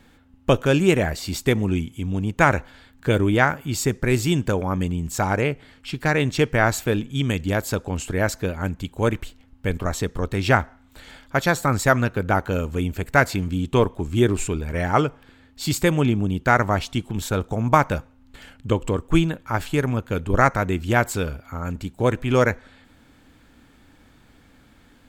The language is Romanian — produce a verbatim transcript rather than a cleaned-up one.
Păcălirea sistemului imunitar, căruia îi se prezintă o amenințare și care începe astfel imediat să construiască anticorpi pentru a se proteja. Aceasta înseamnă că dacă vă infectați în viitor cu virusul real, sistemul imunitar va ști cum să-l combată. doctor Quinn afirmă că durata de viață a anticorpilor